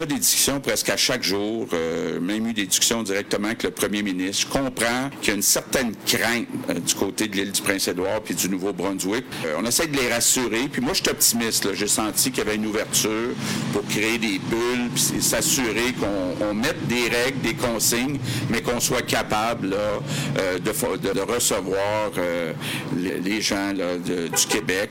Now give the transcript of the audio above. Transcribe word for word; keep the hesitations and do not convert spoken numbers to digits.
des discussions presque à chaque jour, euh, même eu des discussions directement avec le premier ministre. Je comprends qu'il y a une certaine crainte euh, du côté de l'île du Prince-Édouard puis du Nouveau-Brunswick. Euh, on essaie de les rassurer, puis moi je suis optimiste. Là. J'ai senti qu'il y avait une ouverture pour créer des bulles, puis s'assurer qu'on on mette des règles, des consignes, mais qu'on soit capable là, euh, de, de, de recevoir euh, les, les gens là, de, du Québec.